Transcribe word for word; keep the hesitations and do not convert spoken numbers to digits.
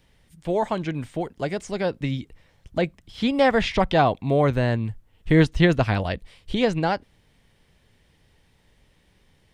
four hundred four. Like, let's look at the, like, he never struck out more than, here's, here's the highlight. He has not